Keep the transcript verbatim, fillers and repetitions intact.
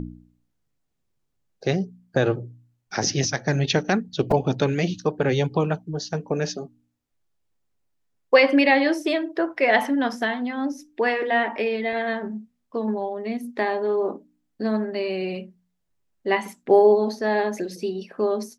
¿Qué? Pero así es acá en Michoacán, supongo que todo en México, pero allá en Puebla, ¿cómo están con eso? Pues mira, yo siento que hace unos años Puebla era como un estado donde las esposas, los hijos